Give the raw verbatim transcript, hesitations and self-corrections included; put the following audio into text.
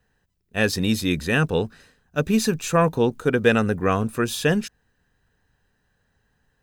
As an easy example, a piece of charcoal could have been on the ground for centuries.